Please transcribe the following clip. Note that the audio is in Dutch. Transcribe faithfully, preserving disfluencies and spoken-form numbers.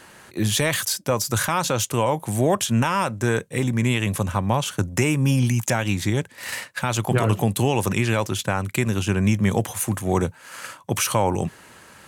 zegt dat de Gazastrook wordt na de eliminering van Hamas gedemilitariseerd. Gaza komt onder controle van Israël te staan. Kinderen zullen niet meer opgevoed worden op scholen.